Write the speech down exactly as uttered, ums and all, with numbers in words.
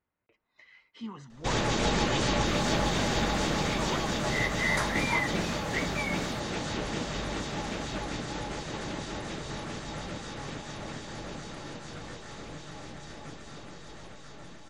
He was once...